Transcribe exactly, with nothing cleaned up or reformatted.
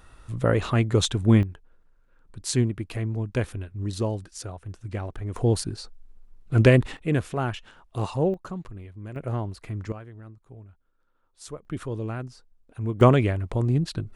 a very high gust of wind, but soon it became more definite and resolved itself into the galloping of horses. And then, in a flash, a whole company of men-at-arms came driving round the corner, swept before the lads, and were gone again upon the instant.